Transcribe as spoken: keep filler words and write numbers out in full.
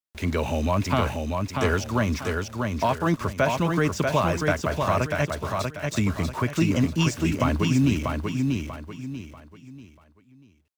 can go home on time. Go home on time. There's Grainger. There's Grainger. Offering professional-grade supplies backed by product experts, so you can quickly and easily find what you need. Find what you need. Find what you need.